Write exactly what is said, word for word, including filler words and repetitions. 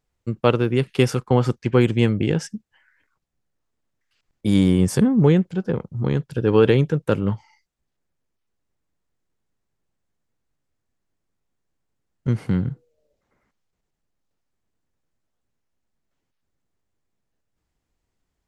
un par de días, que eso es como esos tipos de Airbnb así. Y sí, muy entrete, muy entrete, podría intentarlo. Ujú.